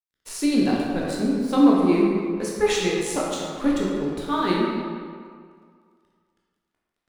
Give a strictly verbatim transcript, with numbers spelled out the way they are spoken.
seen that person, some of you, especially at such a critical time.